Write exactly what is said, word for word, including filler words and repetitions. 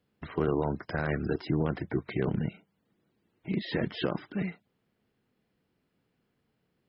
for a long time that you wanted to kill me," he said softly.